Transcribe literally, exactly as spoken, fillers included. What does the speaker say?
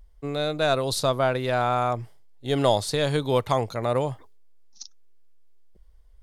där och så välja gymnasiet, hur går tankarna då?